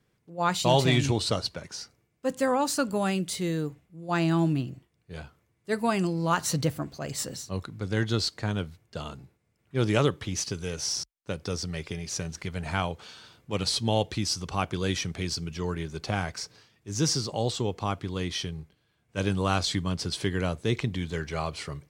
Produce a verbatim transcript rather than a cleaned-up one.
Washington. All the usual suspects. But they're also going to Wyoming. Yeah. They're going to lots of different places. Okay, but they're just kind of done. You know, the other piece to this that doesn't make any sense, given how what a small piece of the population pays the majority of the tax, is this is also a population that in the last few months has figured out they can do their jobs from